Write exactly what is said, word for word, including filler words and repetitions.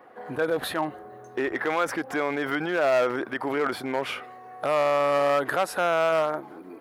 d'adoption. Et, et comment est-ce que tu en es venu à découvrir le Sud-Manche ? euh, Grâce à